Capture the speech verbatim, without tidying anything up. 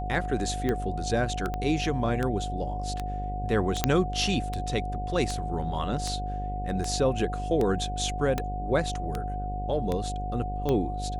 After this fearful disaster, Asia Minor was lost. There was no chief to take the place of Romanus, and the Seljuk hordes spread westward, almost unopposed.